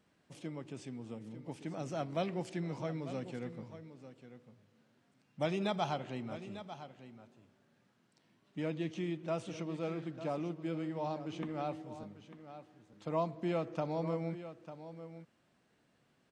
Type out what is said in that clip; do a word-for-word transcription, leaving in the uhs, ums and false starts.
گفتیم با کسی مذاکره، گفتیم از اول گفتیم میخوایم مذاکره کنیم، ولی نه به هر قیمتی. بیاد یکی دستشو بذاره تو گلوت بیاد بگی با هم بشینیم حرف بزنیم. ترامپ بیاد تمام اون